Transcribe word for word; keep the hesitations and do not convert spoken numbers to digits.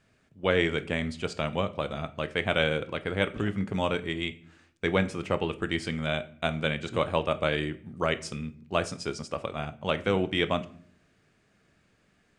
way that games just don't work like that. Like they had a like they had a proven commodity. They went to the trouble of producing that, and then it just got held up by rights and licenses and stuff like that. Like there will be a bunch.